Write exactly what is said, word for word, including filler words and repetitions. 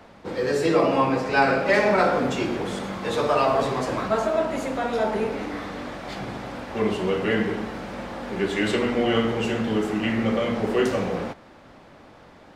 Es decir, vamos a mezclar hembras con chicos. Eso para la próxima semana. ¿Vas a participar en la trivia? Bueno, eso depende. Porque si ese mismo día del concierto de Filipe Natán Profeta, no.